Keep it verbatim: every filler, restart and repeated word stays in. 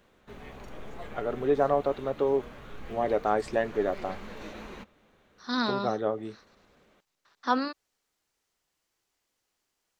अगर मुझे जाना होता तो मैं तो वहाँ जाता, आइसलैंड पे जाता। तुम हाँ, कहाँ जाओगी? हम